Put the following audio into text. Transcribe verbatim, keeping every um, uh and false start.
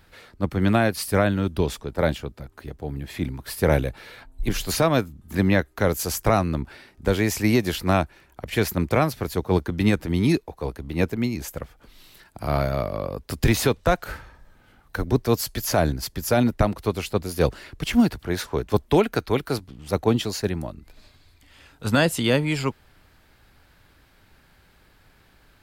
напоминает стиральную доску. Это раньше вот так, я помню, в фильмах стирали. И что самое для меня кажется странным, даже если едешь на общественном транспорте около кабинета, мини... около кабинета министров, а, то трясет так, как будто вот специально, специально там кто-то что-то сделал. Почему это происходит? Вот только-только закончился ремонт. Знаете, я вижу